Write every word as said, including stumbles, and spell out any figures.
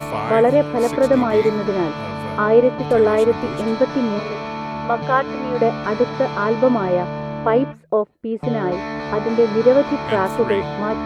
വളരെ ഫലപ്രദമായിരുന്നതിനാൽ ആയിരത്തി തൊള്ളായിരത്തി എൺപത്തി മൂന്നിൽ മക്കാർട്ട്നിയുടെ അടുത്ത ആൽബമായ പൈപ്സ് ഓഫ് പീസിനായി അതിൻ്റെ നിരവധി ട്രാക്കുകൾ മാറ്റി